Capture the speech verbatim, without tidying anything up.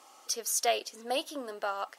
state is making them bark,